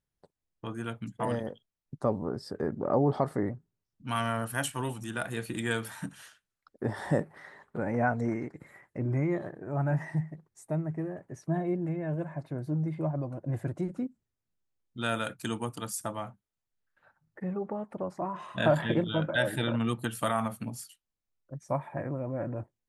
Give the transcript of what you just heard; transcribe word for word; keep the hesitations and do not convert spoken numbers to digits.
فاضي لك محاولة. آه طب س- اول حرف ايه؟ ما ما فيهاش حروف دي، لا هي في إجابة. يعني اللي هي وانا استنى كده، اسمها ايه اللي هي غير حتشبسوت دي؟ في واحده ب- نفرتيتي. لا لا، كيلوباترا السبعة. كليوباترا، صح. ايه آخر الغباء آخر ده؟ الملوك الفراعنة في مصر. صح، ايه الغباء ده؟